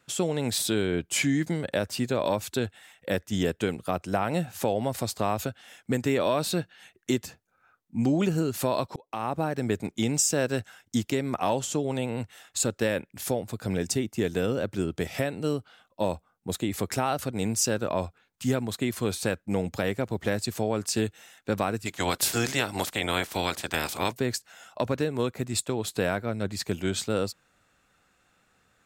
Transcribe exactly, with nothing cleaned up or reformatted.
Afsoningstypen er tit og ofte, at de er dømt ret lange former for straffe, men det er også et mulighed for at kunne arbejde med den indsatte igennem afsoningen, så den form for kriminalitet, de har lavet, er blevet behandlet og måske forklaret for den indsatte, og de har måske fået sat nogle brikker på plads i forhold til, hvad var det, de gjorde tidligere, måske noget i forhold til deres opvækst, og på den måde kan de stå stærkere, når de skal løslades.